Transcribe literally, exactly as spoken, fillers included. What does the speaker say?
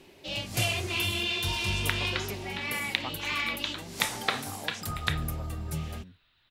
Zur Verbesserung der Fangsimulation kann eine Außenantenne verwendet werden.